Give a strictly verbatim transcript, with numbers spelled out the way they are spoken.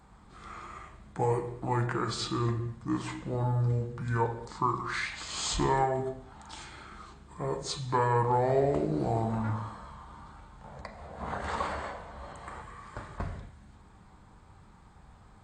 But like I said, this one will be up first. So that's about all. Um,